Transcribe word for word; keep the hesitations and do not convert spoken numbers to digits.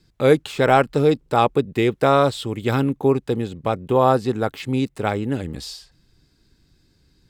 أکۍ شرارتہٕ ہٕتۍ تاپہٕ دیوتا سوریا ہن کوٚر تٔمِس بد دُعا زِ لکشمی ترٛایہِ نہٕ أمِس۔